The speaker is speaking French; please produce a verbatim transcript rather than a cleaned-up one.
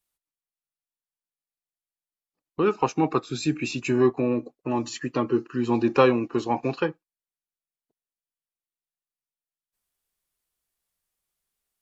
Oui, franchement, pas de souci. Puis si tu veux qu'on qu'on en discute un peu plus en détail, on peut se rencontrer.